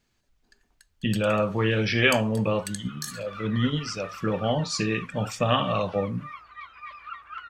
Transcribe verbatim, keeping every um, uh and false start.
Il a voyagé en Lombardie, à Venise, à Florence et enfin à Rome.